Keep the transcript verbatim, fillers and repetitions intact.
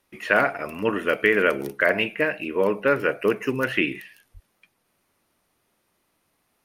Amb murs de pedra volcànica i voltes de totxo massís.